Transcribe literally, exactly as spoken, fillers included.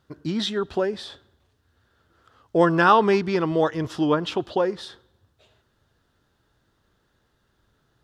an easier place, or now maybe in a more influential place.